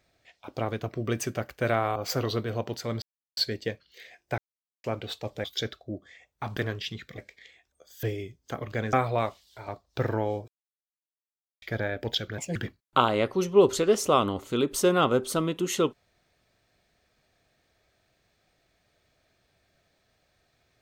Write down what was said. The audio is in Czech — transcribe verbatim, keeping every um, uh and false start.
a právě ta publicita, která se rozeběhla po celém světě, tak dostatek prostředků a finančních projektů. Ta organizace táhla a pro které potřebné služby. A jak už bylo předesláno, Filip se na Web Summitu šel